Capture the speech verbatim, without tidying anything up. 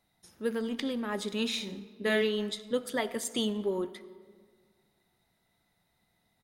With a little imagination, the range looks like a steamboat.